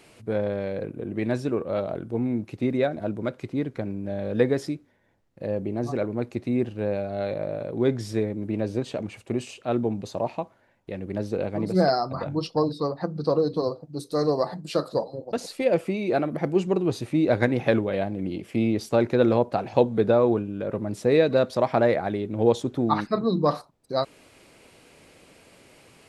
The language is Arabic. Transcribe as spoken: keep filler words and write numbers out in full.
اللي بينزل آه، ألبوم كتير، يعني ألبومات كتير، كان ليجاسي بينزل اه. ألبومات كتير. آه، ويجز ما بينزلش، ما شفتلوش ألبوم بصراحة، يعني بينزل أغاني بس بس. ما ما ده بحبوش خالص، ولا بحب طريقته، ولا بحب ستايله، ولا بحب شكله عموما بس اصلا. في في انا ما بحبوش برضو، بس في اغاني حلوه يعني، ليه في ستايل كده اللي هو بتاع الحب ده والرومانسيه ده، بصراحه لايق عليه ان هو صوته. احسب له البخت يعني.